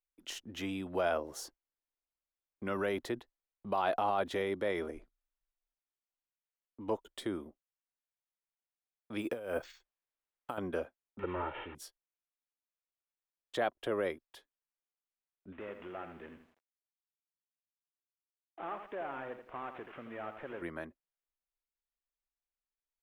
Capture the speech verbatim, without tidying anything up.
H G Wells. Narrated by R J Bailey. Book two. The Earth Under the Martians. Chapter eight. Dead London. After I had parted from the artillerymen,